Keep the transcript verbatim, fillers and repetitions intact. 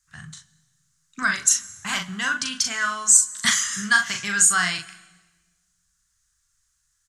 Right. I had no details, nothing. It was like,